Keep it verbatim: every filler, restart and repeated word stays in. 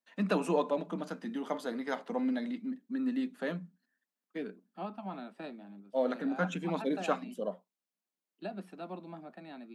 أنت وذوقك بقى ممكن مثلًا تدّي له خمسة جنيه كده احترام منك لي م منّي ليك فاهم، كده. آه طبعًا أنا فاهم يعني، آه، بس لكن ما كانش في مصاريف وحتى شحن يعني بصراحة. لأ، بس ده برضه مهما كان يعني بي